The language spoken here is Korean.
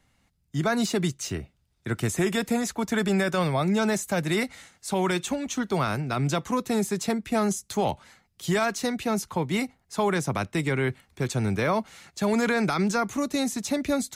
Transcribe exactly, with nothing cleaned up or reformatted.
이바니셰비치. 이렇게 세계 테니스 코트를 빛내던 왕년의 스타들이 서울에 총출동한 남자 프로테니스 챔피언스 투어 기아 챔피언스컵이 서울에서 맞대결을 펼쳤는데요. 자, 오늘은 남자 프로테니스 챔피언스